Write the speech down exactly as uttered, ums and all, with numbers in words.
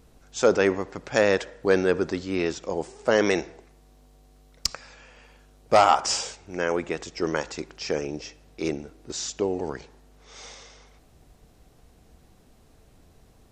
so they were prepared when there were the years of famine. But now we get a dramatic change in the story.